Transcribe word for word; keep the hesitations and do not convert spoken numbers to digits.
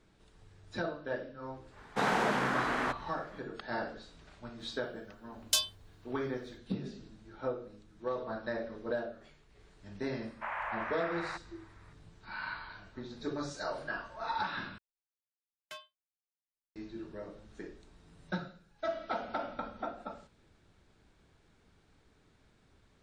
Tell them that, you know, my heart pitter-patters when you step in the room. The way that you kiss me, you hug me, you rub my neck or whatever. And then, my brothers, ah, I'm preaching to myself now. Ah. You do the relevant fit.